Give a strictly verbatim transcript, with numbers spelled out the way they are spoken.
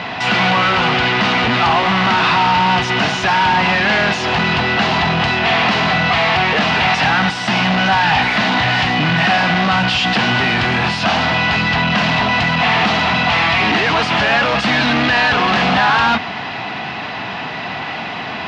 And all of my heart's desires. At the time it seemed like I didn't have much to lose. It was pedal to the metal and I